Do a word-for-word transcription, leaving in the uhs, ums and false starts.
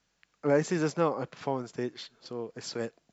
like I said just now I perform on stage so I sweat